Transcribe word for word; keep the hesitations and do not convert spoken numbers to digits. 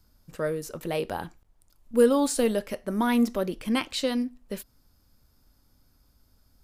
throes of labour. We'll also look at the mind-body connection, the